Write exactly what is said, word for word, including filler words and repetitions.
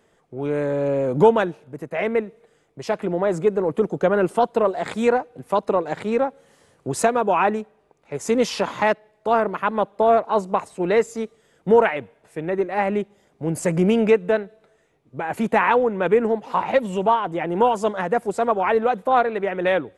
وجمل بتتعمل بشكل مميز جدا. قلت لكم كمان الفتره الاخيره الفتره الاخيره وسام ابو علي، حسين الشحات، طاهر محمد طاهر، اصبح ثلاثي مرعب في النادي الاهلي، منسجمين جدا، بقى في تعاون ما بينهم، حافظوا بعض. يعني معظم اهداف وسام ابو علي دلوقتي طاهر اللي بيعملها له،